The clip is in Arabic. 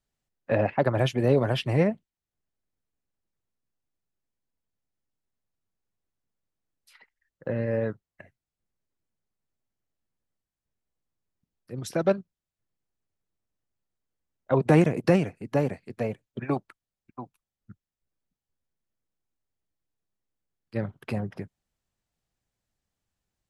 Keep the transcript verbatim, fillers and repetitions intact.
آه، حاجة ملهاش بداية وملهاش نهاية. آه، المستقبل. أو الدايرة الدايرة الدايرة الدايرة اللوب. اللوب. جامد جامد جدا.